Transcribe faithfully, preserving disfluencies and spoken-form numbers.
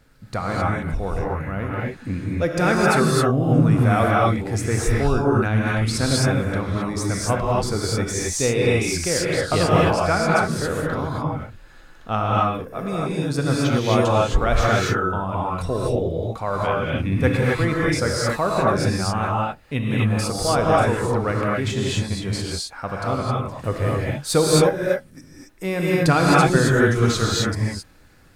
diamond hoarding, right? right? Mm-hmm. Like diamonds are, are only valuable because they hoard ninety percent of them and don't release them publicly so that they stay scarce. Otherwise, diamonds are fairly common. Uh, I mean, there's enough geological pressure on coal, carbon, mm-hmm. that can create this. Like, carbon is not in minimal supply. Therefore, with the right conditions, you can just have a ton of them. Okay. okay. So, so and diamonds are very good for certain things.